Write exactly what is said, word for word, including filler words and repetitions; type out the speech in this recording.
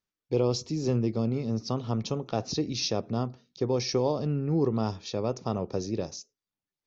به راستی زندگانی انسان همچون قطرهای شبنم که با شعاع نور محو شود فناپذیر است.